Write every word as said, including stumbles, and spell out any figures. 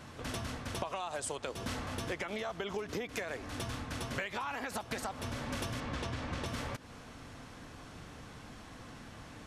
पकड़ा है सोते हुए। ये गंगिया बिल्कुल ठीक कह रही, बेकार हैं सबके सब।